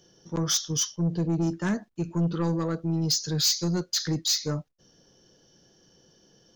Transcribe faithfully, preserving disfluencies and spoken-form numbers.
impostos, comptabilitat i control de l'administració d'adscripció.